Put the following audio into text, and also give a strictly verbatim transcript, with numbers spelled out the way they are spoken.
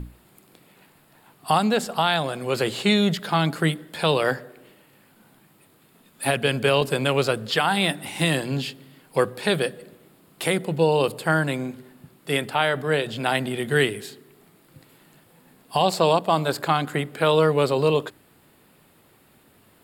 On this island was a huge concrete pillar had been built, and there was a giant hinge or pivot capable of turning the entire bridge ninety degrees. Also up on this concrete pillar was a little